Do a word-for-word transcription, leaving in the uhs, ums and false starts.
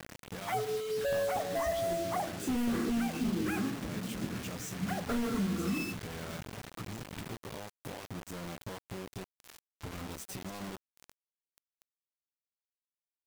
Ja, äh, jetzt wahrscheinlich ein Spiel Justin Bieber, der gut gebraucht worden mit seiner Vorquote, wo dann das Thema mit